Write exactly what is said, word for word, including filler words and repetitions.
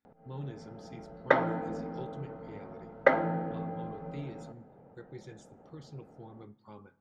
Monism sees prana as the ultimate reality, while monotheism represents the personal form of Brahman.